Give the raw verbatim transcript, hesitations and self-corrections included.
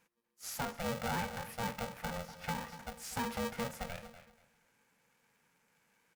Something bright reflected from his chest with such intensity